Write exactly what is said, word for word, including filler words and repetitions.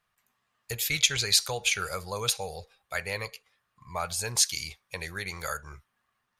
It features a sculpture of Lois Hole by Danik Mozdzenski and a reading garden.